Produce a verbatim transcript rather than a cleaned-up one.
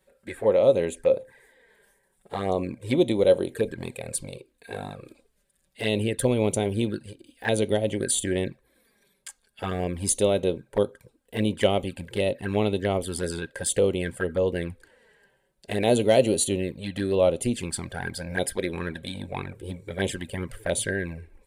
before to others, but um, he would do whatever he could to make ends meet. Um, and he had told me one time he was, he, as a graduate student, um, he still had to work any job he could get. And one of the jobs was as a custodian for a building. And as a graduate student, you do a lot of teaching sometimes. And that's what he wanted to be. He wanted to be, he eventually became a professor and